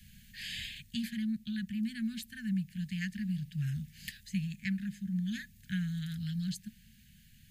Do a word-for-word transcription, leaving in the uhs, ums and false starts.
I farem la primera mostra de microteatre virtual. O sigui, hem reformulat eh, la mostra